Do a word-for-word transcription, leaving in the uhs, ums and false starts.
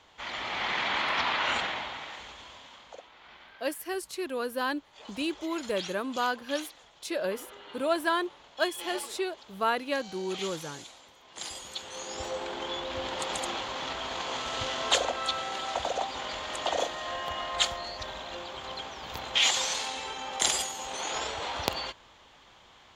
أسۍ حظ چھِ روزان دی پوٗر دٮ۪درَم باغ حظ چھِ أسۍ روزان أسۍ حظ چھِ واریاہ دوٗر روزان۔